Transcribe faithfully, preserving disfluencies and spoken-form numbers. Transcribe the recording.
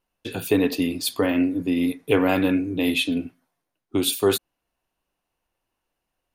affinity sprang the Iranun nation, whose first